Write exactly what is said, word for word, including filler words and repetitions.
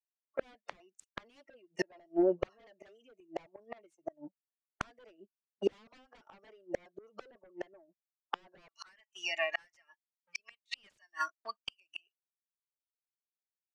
ಕ್ರಾಟೈಟ್ಸ್ ಅನೇಕ ಯುದ್ಧಗಳನ್ನು ಬಹಳ ಧೈರ್ಯದಿಂದ ಮುನ್ನಡೆಸಿದನು. ಆದರೆ ಯಾವಾಗ ಅವರಿಂದ ದುರ್ಬಲಗೊಂಡನೋ ಆಗ ಭಾರತೀಯರ ರಾಜ ಡಿಮೆಟ್ರಿಯಸನ ಮುತ್ತಿಗೆಗೆ